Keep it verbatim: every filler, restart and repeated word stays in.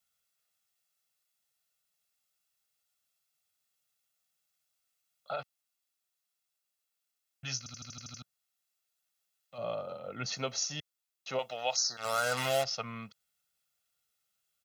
Euh, le synopsis, tu vois, pour voir si vraiment ça me